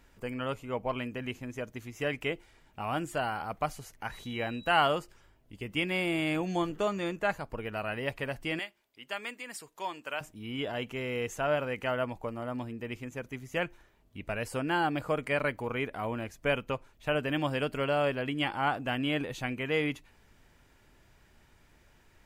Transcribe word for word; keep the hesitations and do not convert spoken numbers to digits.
tecnológico por la inteligencia artificial que avanza a pasos agigantados y que tiene un montón de ventajas, porque la realidad es que las tiene, y también tiene sus contras, y hay que saber de qué hablamos cuando hablamos de inteligencia artificial, y para eso nada mejor que recurrir a un experto. Ya lo tenemos del otro lado de la línea a Daniel Yankelevich.